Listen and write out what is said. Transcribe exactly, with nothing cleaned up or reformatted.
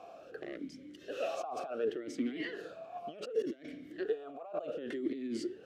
Sounds kind of interesting, right? You take the deck, and what I'd like you to do is